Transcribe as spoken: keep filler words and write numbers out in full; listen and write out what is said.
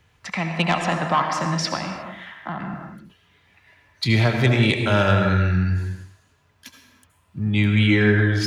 to kind of think outside the box in this way. Um, Do you have any um, New Year's